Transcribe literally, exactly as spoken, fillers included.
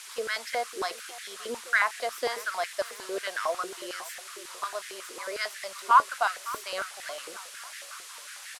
documented, like the eating practices and like the food in all of these all of these areas, and talk about sampling